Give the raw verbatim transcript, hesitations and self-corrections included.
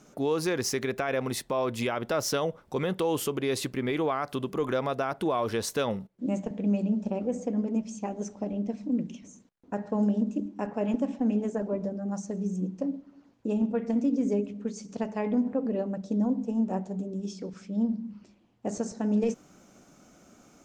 Kozer, secretária municipal de habitação, comentou sobre este primeiro ato do programa da atual gestão. Nesta primeira entrega serão beneficiadas quarenta famílias. Atualmente, há quarenta famílias aguardando a nossa visita, e é importante dizer que, por se tratar de um programa que não tem data de início ou fim, essas famílias